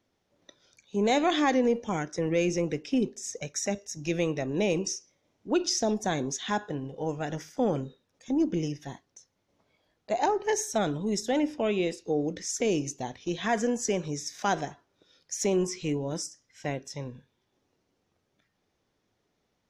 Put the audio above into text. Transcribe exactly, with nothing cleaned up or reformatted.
He never had any part in raising the kids except giving them names, which sometimes happened over the phone. Can you believe that? The eldest son, who is twenty-four years old, says that he hasn't seen his father since he was thirteen.